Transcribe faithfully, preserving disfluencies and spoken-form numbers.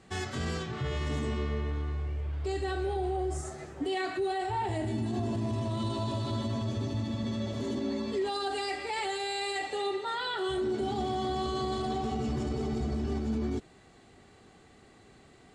Quedamos de acuerdo, lo dejé tomando